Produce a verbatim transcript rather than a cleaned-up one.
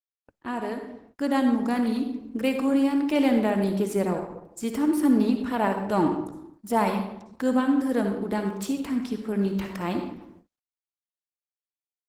आरो गोदान मुगानि ग्रेगरियान केलेन्डारनि गेजेराव जिथाम साननि फाराग दं, जाय गोबां धोरोम उदांथि थांखिफोरनि थाखाय